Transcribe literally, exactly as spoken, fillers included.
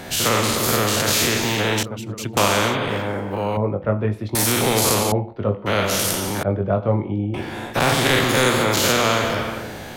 Rozrośnięci naszym przykładem, bo naprawdę jesteś niezwykłą osobą, która odpowiada kandydatom i...